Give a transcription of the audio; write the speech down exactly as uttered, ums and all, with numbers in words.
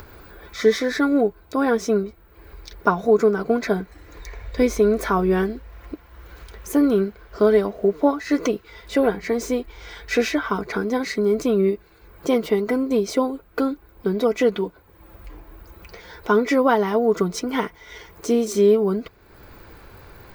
实施生物多样性保护重大工程，推行草原、森林、河流、湖泊、湿地休养生息，实施好长江十年禁渔，健全耕地休耕轮作制度，防治外来物种侵害，积极稳